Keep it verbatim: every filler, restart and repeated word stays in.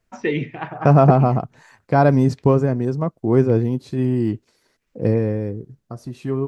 sei. Cara, minha esposa é a mesma coisa. A gente é, assistiu